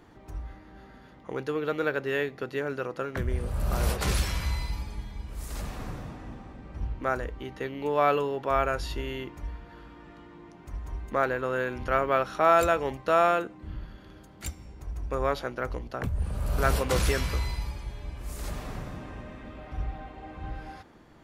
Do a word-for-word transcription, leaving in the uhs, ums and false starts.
Aumenta muy grande la cantidad de cotillas al derrotar al enemigo. Vale, pues sí. Vale, y tengo algo para si... Vale, lo de entrar al Valhalla con tal. Pues vamos a entrar con tal. En plan con doscientos.